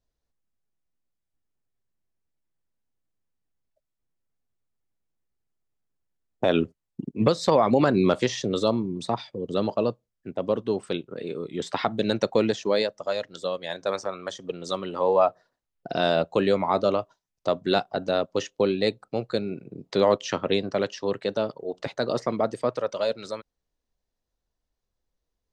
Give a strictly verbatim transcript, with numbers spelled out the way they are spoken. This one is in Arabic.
حلو. بص، هو عموما ما فيش نظام صح ونظام غلط. انت برضو في ال... يستحب ان انت كل شويه تغير نظام. يعني انت مثلا ماشي بالنظام اللي هو آه كل يوم عضله. طب لا، ده بوش بول ليج، ممكن تقعد شهرين ثلاث شهور كده، وبتحتاج اصلا بعد فتره تغير نظام.